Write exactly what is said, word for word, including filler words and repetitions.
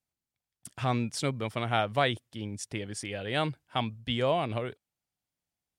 han snubben från den här Vikings-tv-serien, han Björn, har